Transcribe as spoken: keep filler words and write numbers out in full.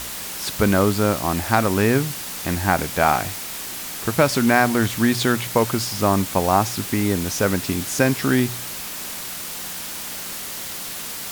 Spinoza on How to Live and How to Die. Professor Nadler's research focuses on philosophy in the seventeenth century,